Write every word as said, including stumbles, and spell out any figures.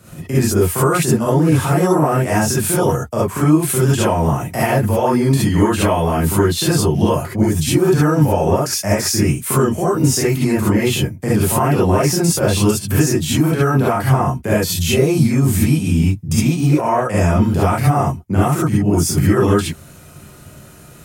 It is the first and only hyaluronic acid filler approved for the jawline. Add volume to your jawline for a chiseled look with Juvederm Volux X C. For important safety information and to find a licensed specialist, visit Juvederm dot com. That's J U V E D E R M dot com. Not for people with severe allergic